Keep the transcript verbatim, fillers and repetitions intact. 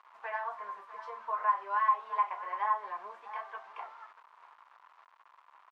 Esperamos que nos escuchen por Radio A I, la Catedral de la Música Tropical.